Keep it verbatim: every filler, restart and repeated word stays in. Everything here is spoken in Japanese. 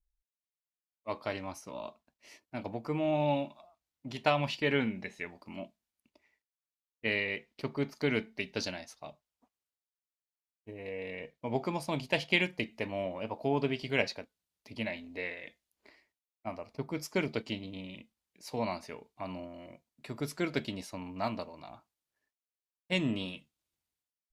わかりますわ。なんか僕もギターも弾けるんですよ、僕も。で、曲作るって言ったじゃないですか。で、まあ僕もそのギター弾けるって言っても、やっぱコード弾きぐらいしかできないんで、なんだろう、曲作るときに、そうなんですよ。あの、曲作るときに、その、なんだろうな、変に